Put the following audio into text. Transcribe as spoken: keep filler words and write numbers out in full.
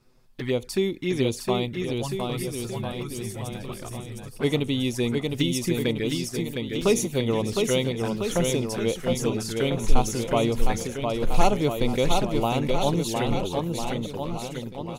If you have two, either is fine. Either is fine. Either is fine. We're going to be using we're going to be these two fingers. These two fingers. Place a finger on the string and press into it until the string passes by your finger. The pad of your finger should land on the string on the string on the string on the